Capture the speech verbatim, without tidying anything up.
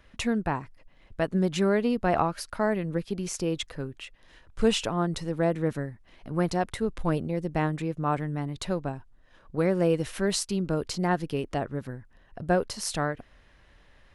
turned back, but the majority by ox cart and rickety stagecoach pushed on to the Red River and went up to a point near the boundary of modern Manitoba, where lay the first steamboat to navigate that river, about to start.